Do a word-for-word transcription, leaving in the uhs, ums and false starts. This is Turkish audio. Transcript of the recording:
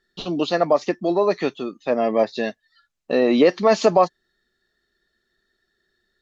Bu sene basketbolda da kötü Fenerbahçe. E, yetmezse